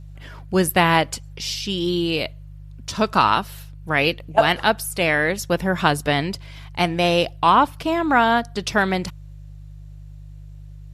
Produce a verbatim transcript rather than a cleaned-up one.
was that she took off, right? Yep. Went upstairs with her husband, and they off camera determined